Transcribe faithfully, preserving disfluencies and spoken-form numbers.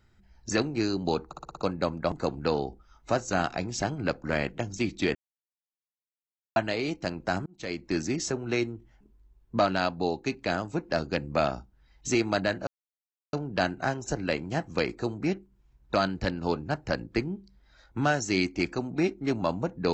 giống như một con đom đóm khổng lồ phát ra ánh sáng lập lòe đang di chuyển. Ban nãy thằng Tám chạy từ dưới sông lên, bảo là bộ cái cá vứt ở gần bờ, gì mà đàn ông đàn an sao lại nhát vậy không biết, toàn thần hồn nát thần tính, ma gì thì không biết nhưng mà mất đồ